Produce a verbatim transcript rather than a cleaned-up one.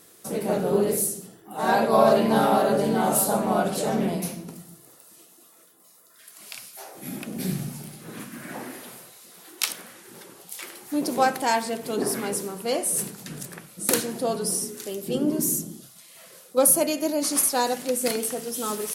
pecadores, agora e na hora de nossa morte. Amém. Muito boa tarde a todos mais uma vez. Sejam todos bem-vindos. Gostaria de registrar a presença dos nobres